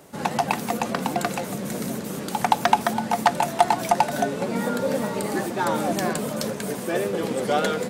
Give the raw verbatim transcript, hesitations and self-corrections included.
Esperen de buscar.